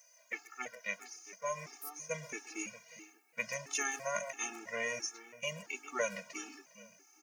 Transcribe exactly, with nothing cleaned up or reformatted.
from simplicity within China and raised inequality